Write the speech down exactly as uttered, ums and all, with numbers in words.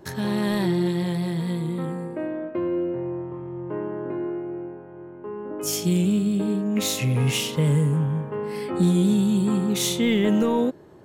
情是深，意是浓。